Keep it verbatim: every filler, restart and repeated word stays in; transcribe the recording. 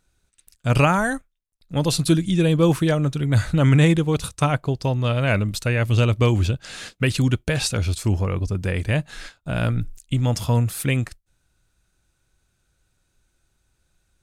raar. Want als natuurlijk iedereen boven jou natuurlijk naar, naar beneden wordt getakeld, dan, uh, nou ja, dan sta jij vanzelf boven ze. Beetje hoe de pesters het vroeger ook altijd deden. Hè? Um, iemand gewoon flink